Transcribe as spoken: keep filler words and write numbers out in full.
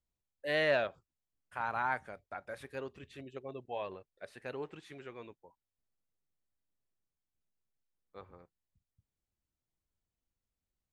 É, caraca, tá, até achei que era outro time jogando bola. Achei que era outro time jogando bola. Aham.